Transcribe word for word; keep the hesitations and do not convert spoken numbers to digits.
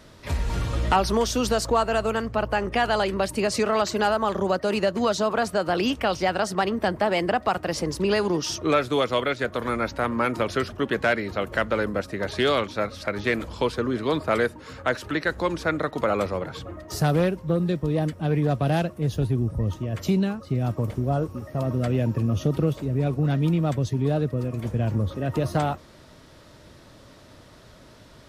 Els Mossos d'Esquadra donen per tancada la investigació relacionada amb el robatori de dues obres de Dalí que els lladres van intentar vendre per tres-cents mil euros. Les dues obres ja tornen a estar en mans dels seus propietaris. El cap de la investigació, el sergent José Luis González, explica com s'han recuperat les obres. Saber dónde podían haber ido a parar esos dibujos. Si a China, si a Portugal, estaba todavía entre nosotros y había alguna mínima posibilidad de poder recuperarlos. Gracias a